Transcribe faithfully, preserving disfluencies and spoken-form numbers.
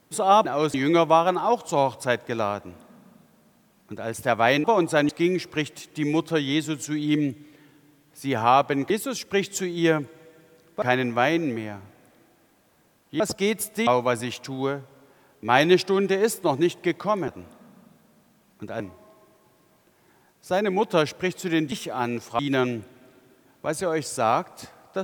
Aus Jünger waren auch zur Hochzeit geladen. Und als der Wein über uns ging, spricht die Mutter Jesu zu ihm, sie haben, Jesus spricht zu ihr, keinen Wein mehr. Was geht's dir, was ich tue? Meine Stunde ist noch nicht gekommen. Und an. Seine Mutter spricht zu den dich an, Dienern, was er euch sagt,